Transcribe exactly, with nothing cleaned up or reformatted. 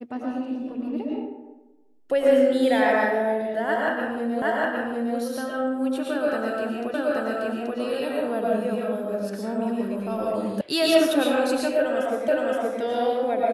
¿Qué pasas el tiempo libre? Pues mira, la verdad, a mí me, a mí me gusta mucho cuando tengo tiempo, cuando tengo tiempo libre jugar videojuegos, es como mi hobby favorito. Y escuchar música, pero más que todo, más que todo jugar